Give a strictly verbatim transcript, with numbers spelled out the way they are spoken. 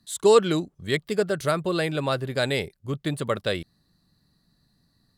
స్కోర్లు వ్యక్తిగత ట్రాంపోలైన్ల మాదిరిగానే గుర్తించబడతాయి.